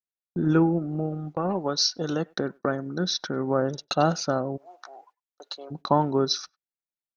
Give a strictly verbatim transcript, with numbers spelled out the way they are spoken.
Lumumba was elected Prime Minister while Kasa Vubu became Congo's